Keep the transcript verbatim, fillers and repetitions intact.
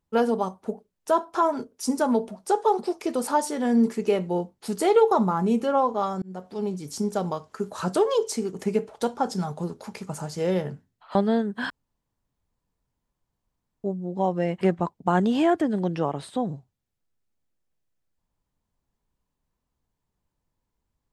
그래서 막 복잡한, 진짜 뭐 복잡한 쿠키도 사실은 그게 뭐 부재료가 많이 들어간다 뿐이지, 진짜 막 그 과정이 지- 되게 복잡하진 않거든, 쿠키가 사실. 나는 뭐 뭐가 왜 이게 막 많이 해야 되는 건 줄 알았어.